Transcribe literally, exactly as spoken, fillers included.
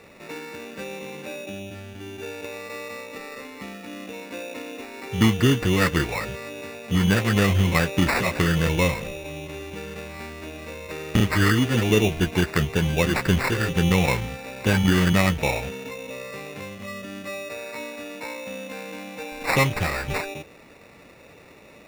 Be good to everyone. You never know who might be suffering alone. If you're even a little bit different than what is considered the norm, then you're an oddball. Sometimes,